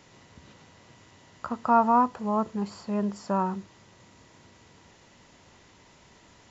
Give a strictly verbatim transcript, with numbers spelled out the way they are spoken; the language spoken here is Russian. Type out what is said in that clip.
какова плотность свинца